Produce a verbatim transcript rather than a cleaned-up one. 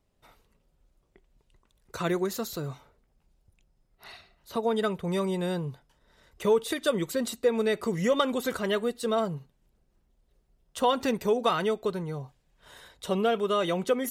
가려고 했었어요. 석원이랑 동영이는 겨우 칠 점 육 센티미터 때문에 그 위험한 곳을 가냐고 했지만 저한텐 겨우가 아니었거든요. 전날보다 영 점 일